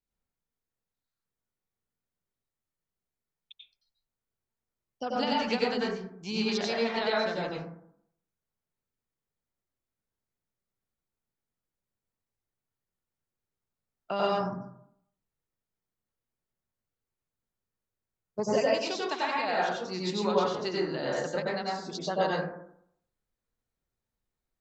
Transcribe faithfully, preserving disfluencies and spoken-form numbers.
طب لا، دي جامدة، دي دي مش أي حد يعرف يعملها. اه، بس أكيد شفت حاجة، شفت يوتيوب أو شفت السباك نفسه بيشتغل.